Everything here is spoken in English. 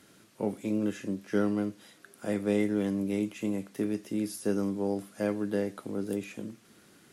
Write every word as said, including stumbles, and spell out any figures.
of English and German, I value engaging activities that involve everyday conversation.